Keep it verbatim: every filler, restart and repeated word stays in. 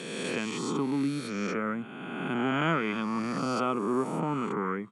And still believes in Jerry, and will marry him when he comes out of the reformatory.